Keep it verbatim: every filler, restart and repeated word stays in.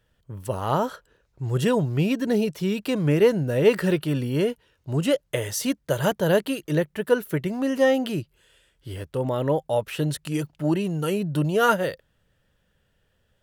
वाह, मुझे उम्मीद नहीं थी कि मेरे नए घर के लिए मुझे ऐसी तरह तरह की इलेक्ट्रिकल फ़िटिंग मिल जाएंगी। यह तो मानो ऑप्शंस की एक पूरी नई दुनिया है!